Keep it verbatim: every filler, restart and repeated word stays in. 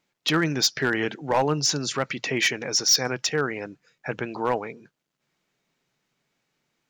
During this period, Rawlinson's reputation as a sanitarian had been growing.